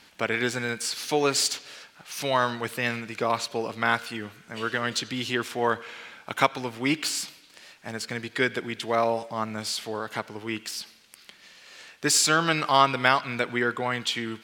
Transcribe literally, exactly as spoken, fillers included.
but it is in its fullest form within the Gospel of Matthew. And we're going to be here for a couple of weeks, and it's going to be good that we dwell on this for a couple of weeks. This Sermon on the Mountain that we are going to